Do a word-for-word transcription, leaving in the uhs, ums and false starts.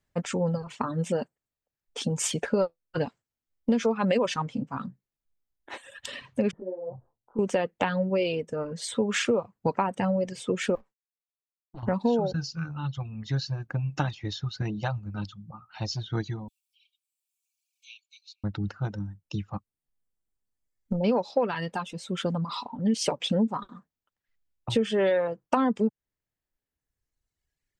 住那个房子挺奇特的，那时候还没有商品房，那个是住在单位的宿舍，我爸单位的宿舍。哦，然后宿舍是那种就是跟大学宿舍一样的那种吗？还是说就什么独特的地方？没有后来的大学宿舍那么好，那是小平房，就是当然不